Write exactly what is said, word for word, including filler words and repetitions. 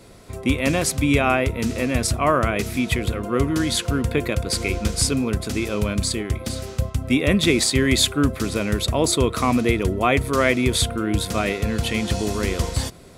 The N S B I and N S R I features a rotary screw pickup escapement similar to the O M series. The N J series screw presenters also accommodate a wide variety of screws via interchangeable rails.